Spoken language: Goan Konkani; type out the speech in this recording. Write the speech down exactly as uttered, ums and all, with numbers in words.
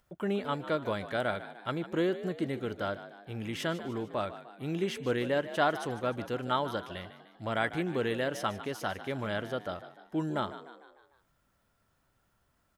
कोंकणी आमकां गोंयकाराक, आमी प्रयत्न कितें करतात, इंग्लिशान उलोवपाक, इंग्लीश बरयल्यार चार चौगां भितर नांव जातलें, मराठीन बरयल्यार सामकें सारकें म्हळ्यार जाता, पूण ना.